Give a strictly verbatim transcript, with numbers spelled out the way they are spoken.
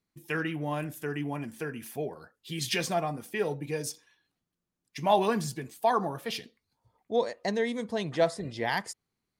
thirty-one, thirty-one, and thirty-four. He's just not on the field because Jamal Williams has been far more efficient. Well, and they're even playing Justin Jackson